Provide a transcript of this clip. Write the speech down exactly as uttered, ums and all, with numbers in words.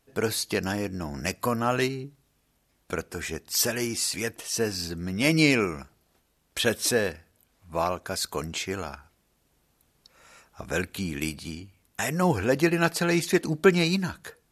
prostě najednou nekonali, protože celý svět se změnil. Přece válka skončila. A velký lidi najednou hleděli na celý svět úplně jinak.